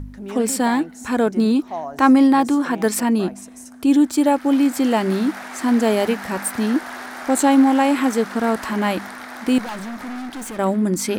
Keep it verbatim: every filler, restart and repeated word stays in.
फल्सआ भारतनि तामिलनाडु हादोरसानि तिरुचिरापल्ली जिल्लानि सानजायारि घाट्सनि पचाइमलाई हाजोफोराव थानाय दैबाज्रुमफोरनि गेजेराव मोनसे।